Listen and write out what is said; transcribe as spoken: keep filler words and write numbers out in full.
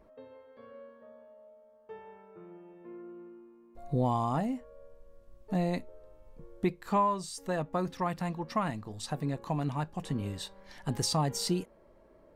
Why? Uh, because they are both right-angled triangles having a common hypotenuse, and the side C